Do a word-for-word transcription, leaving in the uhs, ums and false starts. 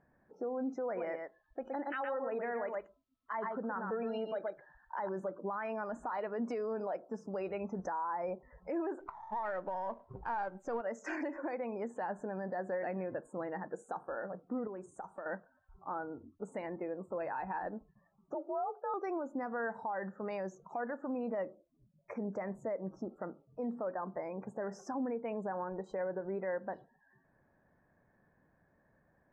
so enjoy it. Like an, an hour later, like, like I, I could not breathe, like, like I was like lying on the side of a dune, like just waiting to die. It was horrible. Um, so when I started writing The Assassin in the Desert, I knew that Celaena had to suffer, like brutally suffer on the sand dunes the way I had. The world building was never hard for me. It was harder for me to condense it and keep from info dumping because there were so many things I wanted to share with the reader, but